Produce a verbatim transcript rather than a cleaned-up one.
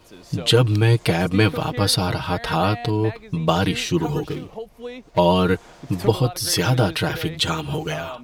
जब मैं कैब में वापस आ रहा था तो बारिश शुरू हो गई और बहुत ज़्यादा ट्रैफिक जाम हो गया।